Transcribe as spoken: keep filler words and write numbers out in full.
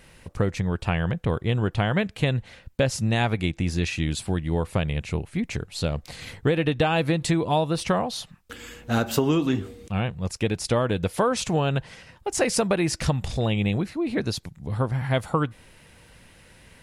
approaching retirement or in retirement can best navigate these issues for your financial future. So, ready to dive into all of this, Charles? Absolutely. All right, let's get it started. The first one, let's say somebody's complaining. We, we hear this, have heard